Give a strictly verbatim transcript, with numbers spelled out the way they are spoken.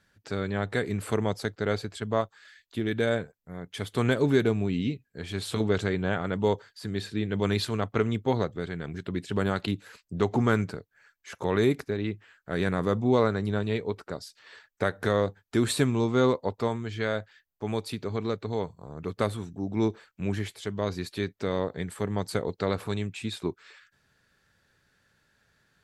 nějaké informace, které si třeba ti lidé často neuvědomují, že jsou veřejné, anebo si myslí, nebo nejsou na první pohled veřejné. Může to být třeba nějaký dokument školy, který je na webu, ale není na něj odkaz. Tak ty už jsi mluvil o tom, že pomocí tohohle toho dotazu v Google můžeš třeba zjistit informace o telefonním číslu.